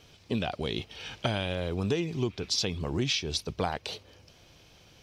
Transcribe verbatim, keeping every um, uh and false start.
in that way. Uh, when they looked at Saint Mauritius, the black